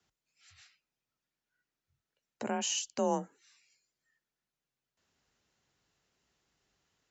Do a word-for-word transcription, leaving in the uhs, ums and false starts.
про что